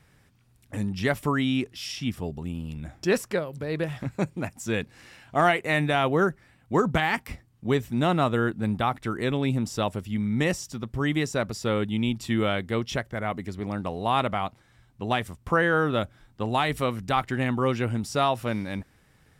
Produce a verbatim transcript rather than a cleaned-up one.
and Jeffrey Schiefelbein. Disco, baby. That's it. All right, and uh, we're we're back with none other than Doctor Italy himself. If you missed the previous episode, you need to uh, go check that out because we learned a lot about the life of prayer, the the life of Doctor D'Ambrosio himself, and, and